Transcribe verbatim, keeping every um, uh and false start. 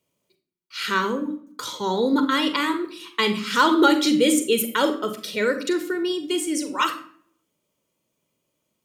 how calm I am and how much this is out of character for me, this is rock